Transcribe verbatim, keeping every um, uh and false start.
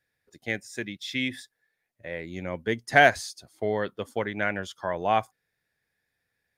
the Kansas City Chiefs. A, you know, big test for the forty-niners, Carl Lofton.